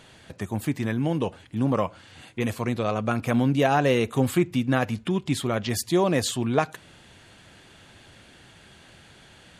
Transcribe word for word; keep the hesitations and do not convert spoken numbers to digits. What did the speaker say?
Conflitti nel mondo, il numero viene fornito dalla Banca Mondiale, conflitti nati tutti sulla gestione e sull'acqua